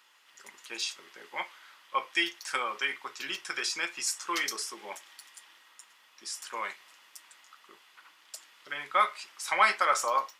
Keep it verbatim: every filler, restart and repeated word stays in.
게시도 되고, 업데이트도 있고, 딜리트 대신에 디스트로이도 쓰고, 디스트로이. 그러니까 상황에 따라서